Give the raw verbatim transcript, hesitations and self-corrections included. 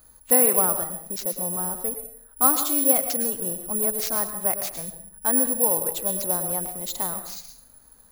Very well then, he said more mildly. Ask Juliet to meet me on the other side of Rexton, under the wall which runs around the unfinished house.